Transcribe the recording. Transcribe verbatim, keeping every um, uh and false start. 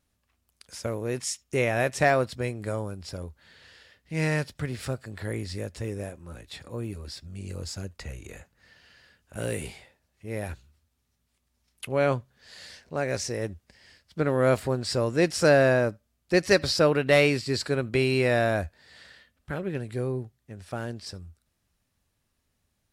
So it's, yeah, that's how it's been going. So, yeah, it's pretty fucking crazy. I'll tell you that much. Oyos mios, I tell you. Ay, yeah. Well, like I said, it's been a rough one. So this, uh, this episode today is just going to be, uh, probably going to go and find some